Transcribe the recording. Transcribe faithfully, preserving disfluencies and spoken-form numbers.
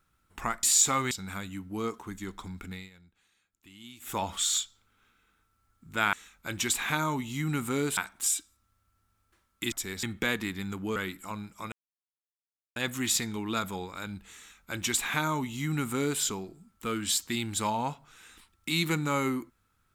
practice sewing and how you work with your company and the ethos that, and just how universal it is embedded in the work on, on every single level, and and just how universal those themes are, even though